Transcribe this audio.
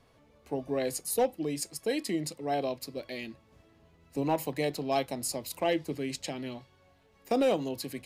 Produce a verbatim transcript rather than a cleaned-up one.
progress, so please stay tuned right up to the end. Do not forget to like and subscribe to this channel. Turn on notifications